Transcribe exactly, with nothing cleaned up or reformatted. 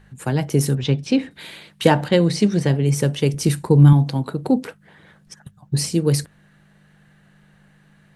Voilà tes objectifs. Puis après aussi, vous avez les objectifs communs en tant que couple. Aussi, où est-ce